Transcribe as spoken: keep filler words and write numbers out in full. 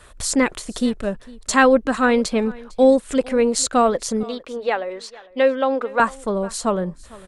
snapped the keeper, towered behind him, all flickering scarlets and leaping yellows, no longer wrathful or sullen.